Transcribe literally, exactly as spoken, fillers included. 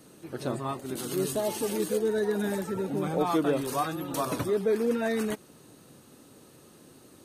अच्छा ये सात सौ बीस रूपए दर्जन है ऐसे देखो। ओके भैया ये बैलून आए